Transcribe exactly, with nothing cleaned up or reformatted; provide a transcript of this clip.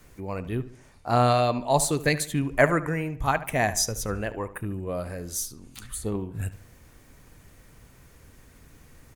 you want to do. Um, also, thanks to Evergreen Podcasts. That's our network who uh, has so...